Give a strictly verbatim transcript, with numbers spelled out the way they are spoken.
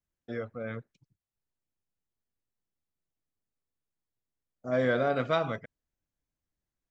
ايوه فاهم. ايوه لا انا فاهمك.